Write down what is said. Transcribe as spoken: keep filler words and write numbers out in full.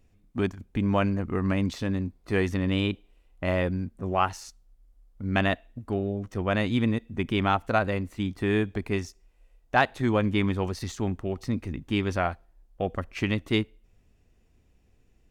would have been one that we were mentioning in two thousand eight. Um, the last minute goal to win it. Even the game after that, then three two, because that two one game was obviously so important because it gave us a opportunity